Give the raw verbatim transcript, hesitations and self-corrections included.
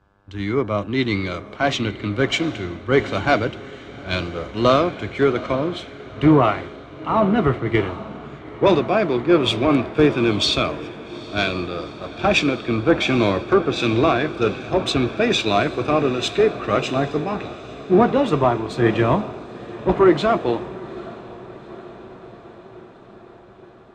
To you about needing a passionate conviction to break the habit and uh, love to cure the cause? Do I? I'll never forget it. Well, the Bible gives one faith in himself and uh, a passionate conviction or purpose in life that helps him face life without an escape crutch like the bottle. What does the Bible say, Joe? Well, for example,